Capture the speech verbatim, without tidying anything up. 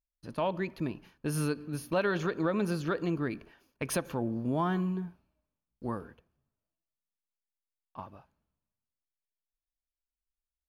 It's all Greek to me. This is a, this letter is written, Romans is written in Greek, except for one word. Abba.